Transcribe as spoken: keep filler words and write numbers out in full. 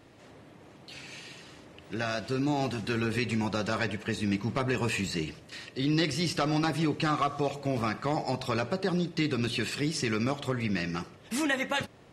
La demande de levée du mandat d'arrêt du présumé coupable est refusée. Il n'existe à mon avis aucun rapport convaincant entre la paternité de M. Friss et le meurtre lui-même. Vous n'avez pas...